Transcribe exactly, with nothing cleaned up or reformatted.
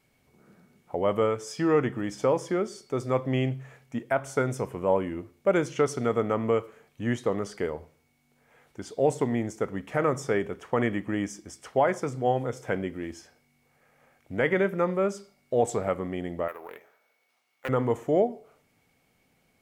However, zero degrees Celsius does not mean the absence of a value, but is just another number used on a scale. This also means that we cannot say that twenty degrees is twice as warm as ten degrees. Negative numbers also have a meaning, by the way. And number four,